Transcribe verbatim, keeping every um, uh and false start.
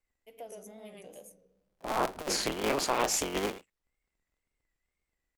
de todos esos momentos. Sí, o sea, sí,